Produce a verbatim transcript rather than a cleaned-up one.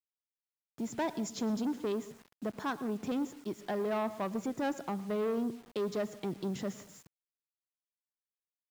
Despite its changing face, the park retains its allure for visitors of varying ages and interests.